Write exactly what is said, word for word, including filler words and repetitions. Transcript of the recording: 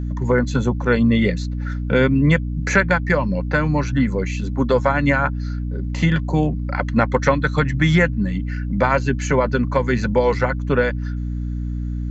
pływającym z Ukrainy jest. Nie przegapiono tę możliwość zbudowania kilku, a na początek choćby jednej bazy przyładunkowej zboża, które